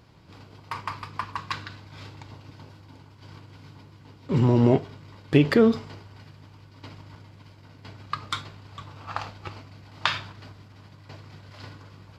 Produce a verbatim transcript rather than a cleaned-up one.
Momo pickle.